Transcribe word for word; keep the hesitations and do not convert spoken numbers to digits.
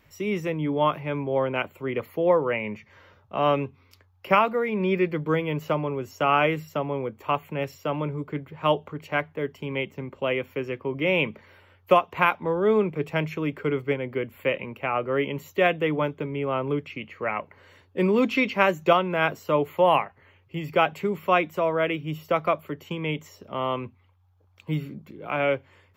season, you want him more in that three to four range. Um, Calgary needed to bring in someone with size, someone with toughness, someone who could help protect their teammates and play a physical game. Thought Pat Maroon potentially could have been a good fit in Calgary. Instead, they went the Milan Lucic route. And Lucic has done that so far. He's got two fights already. He's stuck up for teammates. Um, he's uh,